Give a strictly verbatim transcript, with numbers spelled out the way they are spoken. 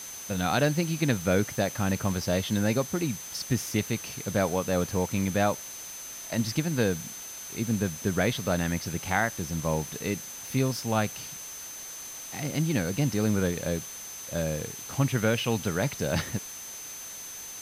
I don't know. I don't think you can evoke that kind of conversation, and they got pretty specific about what they were talking about. And just given the, even the, the racial dynamics of the characters involved, it feels like, and, and you know, again, dealing with a, a, a controversial director,